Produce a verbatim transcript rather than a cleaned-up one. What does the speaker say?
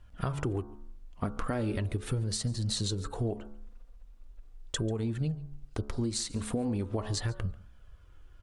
Afterward, I pray and confirm the sentences of the court. Toward evening, the police inform me of what has happened.